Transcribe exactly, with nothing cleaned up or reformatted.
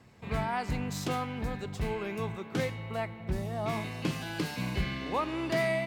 Rising sun heard the tolling of the great black bell. One day